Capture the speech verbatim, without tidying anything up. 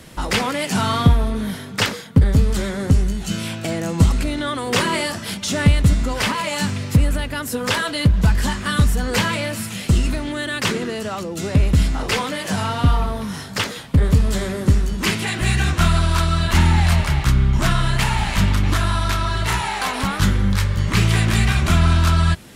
I want it all, mm-hmm. And I'm walking on a wire, trying to go higher. Feels like I'm surrounded by clowns and liars. Even when I give it all away, I want it all, mm-hmm. We came here to run, run, run, uh-huh. We came here to run.